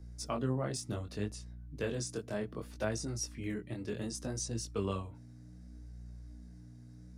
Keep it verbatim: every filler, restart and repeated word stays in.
It's otherwise noted that is the type of Dyson sphere in the instances below.